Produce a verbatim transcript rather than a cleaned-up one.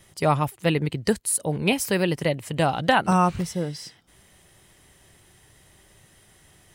Jag har haft väldigt mycket dödsångest och är väldigt rädd för döden. Ja, precis.